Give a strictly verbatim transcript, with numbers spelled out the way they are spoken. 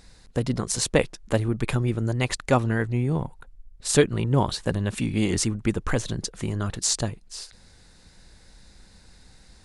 They did not suspect that he would become even the next governor of New York. Certainly not that in a few years he would be the President of the United States.